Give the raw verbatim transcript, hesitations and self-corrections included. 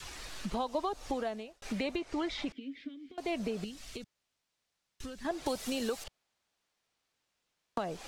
ভগবত পুরাণে দেবী তুলসীকে সম্পদের দেবী এবং প্রধান পত্নী লক্ষ্মী হয়।